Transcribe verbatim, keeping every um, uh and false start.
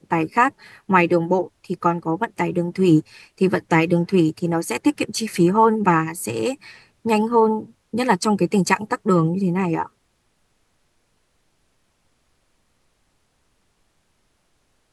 tải khác ngoài đường bộ thì còn có vận tải đường thủy. Thì vận tải đường thủy thì nó sẽ tiết kiệm chi phí hơn và sẽ nhanh hơn, nhất là trong cái tình trạng tắc đường như thế này ạ.